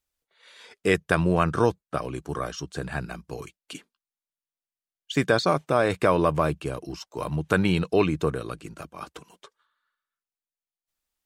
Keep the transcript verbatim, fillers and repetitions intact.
että muuan rotta oli puraissut sen hännän poikki. Sitä saattaa ehkä olla vaikea uskoa, mutta niin oli todellakin tapahtunut.